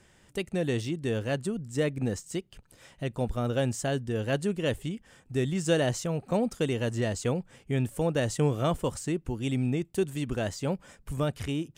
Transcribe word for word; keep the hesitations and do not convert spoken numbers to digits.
technologie de radiodiagnostic. Elle comprendra une salle de radiographie, de l'isolation contre les radiations et une fondation renforcée pour éliminer toute vibration pouvant créer